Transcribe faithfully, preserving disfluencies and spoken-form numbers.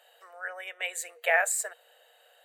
really amazing guests, and